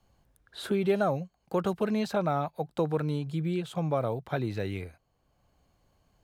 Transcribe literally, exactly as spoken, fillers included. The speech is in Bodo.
स्वीडेनआव गथ'फोरनि साना अक्ट'बरनि गिबि समबाराव फालि जायो।